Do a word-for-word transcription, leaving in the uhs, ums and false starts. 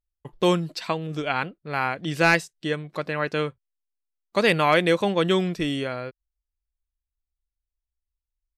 Ngọc Tôn trong dự án là design kiêm content writer. Có thể nói nếu không có Nhung thì uh,